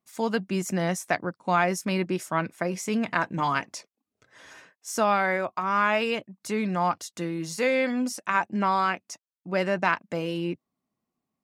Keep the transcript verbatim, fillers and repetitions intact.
for the business that requires me to be front-facing at night. So I do not do Zooms at night, whether that be